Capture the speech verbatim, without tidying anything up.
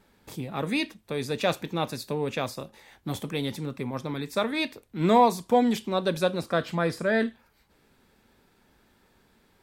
арвит, то есть за час пятнадцать того часа наступления темноты можно молиться арвит, но помни, что надо обязательно сказать Шма Исраэль